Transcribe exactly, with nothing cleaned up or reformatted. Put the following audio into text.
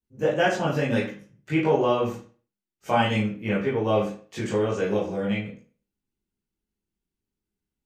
th- that's one thing, like people love finding, you know, people love tutorials. They love learning.